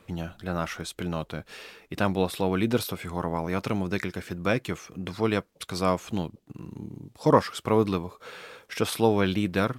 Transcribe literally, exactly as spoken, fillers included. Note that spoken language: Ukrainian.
для нашої спільноти. І там було слово лідерство фігурувало. Я отримав декілька фідбеків, доволі, я б сказав, ну, хороших, справедливих, що слово лідер